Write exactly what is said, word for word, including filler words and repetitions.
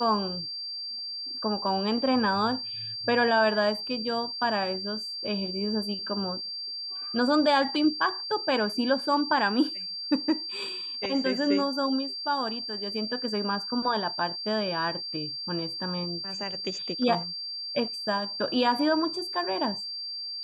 con, como con un entrenador, pero la verdad es que yo para esos ejercicios así como, no son de alto impacto, pero sí lo son para mí. Sí, sí, Entonces no sí. son mis favoritos. Yo siento que soy más como de la parte de arte, honestamente. Más Y ha- artístico. exacto. ¿Y ha sido muchas carreras?